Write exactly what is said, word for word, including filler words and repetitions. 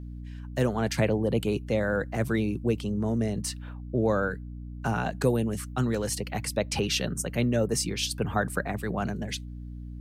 I don't want to try to litigate their every waking moment or uh, go in with unrealistic expectations. Like, I know this year's just been hard for everyone, and there's